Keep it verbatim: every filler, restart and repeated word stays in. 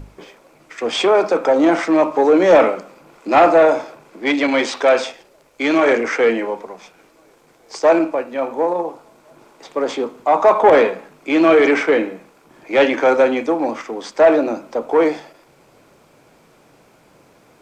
Что все это, конечно, полумера. Надо, видимо, искать иное решение вопроса. Сталин поднял голову и спросил, а какое иное решение? Я никогда не думал, что у Сталина такой